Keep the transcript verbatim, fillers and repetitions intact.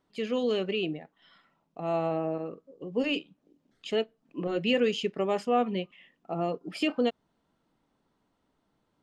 тяжелое время. Вы, человек верующий, православный, у всех у нас